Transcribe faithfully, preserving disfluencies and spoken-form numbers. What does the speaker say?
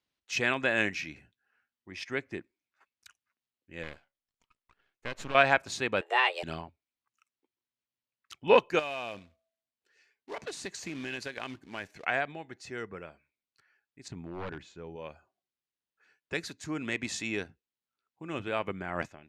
Channel that energy. Restrict it. Yeah. That's what I have to say about that, you know. Look, um, we're up to sixteen minutes. I, I'm my I have more material, but uh, need some water. So uh, thanks for tuning. Maybe see you. Who knows? We'll have a marathon.